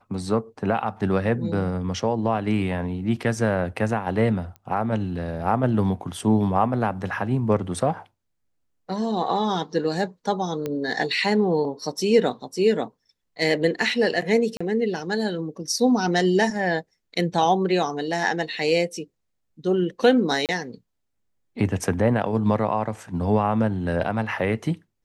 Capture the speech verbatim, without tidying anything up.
بالظبط. لا عبد الوهاب مم. آه، ما شاء الله عليه، يعني ليه كذا كذا علامة، عمل آه، عمل لأم كلثوم وعمل لعبد الحليم برضو، صح؟ اه اه عبد الوهاب طبعا، الحانه خطيره خطيره. آه من احلى الاغاني كمان اللي عملها لام كلثوم، عمل لها انت عمري، وعمل لها امل حياتي، دول قمه يعني. ايه ده، تصدقني اول مرة اعرف ان هو عمل آه، امل حياتي.